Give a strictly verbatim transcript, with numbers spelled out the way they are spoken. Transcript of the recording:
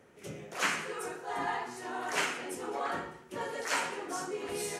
Two reflections into one, 'cause it's like a